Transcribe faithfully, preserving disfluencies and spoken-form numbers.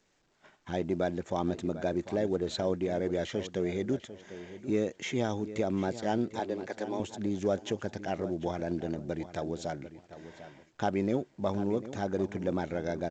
ሃይዲ ባለፈው ዓመት መጋቢት ላይ ወደ ሳውዲ አረቢያ ሸሽተው የሄዱት የሺያ ሁቲ አማጽያን አደን ከተማ ውስጥ ሊይዟቸው ከተቃረቡ በኋላ እንደነበር ይታወሳል። ካቢኔው በአሁኑ ወቅት ሀገሪቱን ለማረጋጋት